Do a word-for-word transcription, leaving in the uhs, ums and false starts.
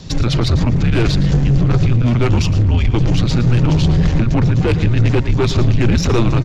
Traspasa fronteras y en donación de órganos no íbamos a ser menos. El porcentaje de negativas familiares estará durante